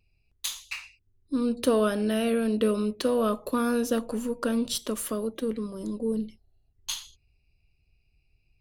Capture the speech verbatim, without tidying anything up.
Mto wa Nile ndio mto wa kwanza kuvuka nchi tofauti ulimwenguni.